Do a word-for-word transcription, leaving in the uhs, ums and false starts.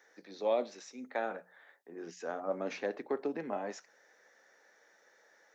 episódios, assim, cara, eles, a manchete cortou demais.